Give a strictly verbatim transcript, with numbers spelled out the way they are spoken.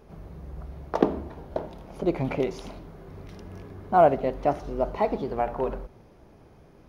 silicone case. Now let's just the package is very good.